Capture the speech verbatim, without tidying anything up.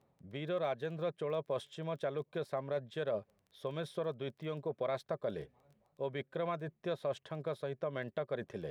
ବୀର ରାଜେନ୍ଦ୍ର ଚୋଳ ପଶ୍ଚିମ ଚାଲୁକ୍ୟ ସାମ୍ରାଜ୍ୟର ସୋମେଶ୍ୱର ଦ୍ୱିତୀୟଙ୍କୁ ପରାସ୍ତ କଲେ ଓ ବିକ୍ରମାଦିତ୍ୟ ଷଷ୍ଠଙ୍କ ସହିତ ମେଣ୍ଟ କରିଥିଲେ ।